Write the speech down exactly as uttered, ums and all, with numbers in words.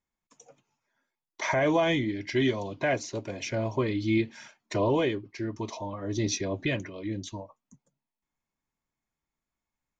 台湾语只有代词本身会依折位之不同而进行变折运作。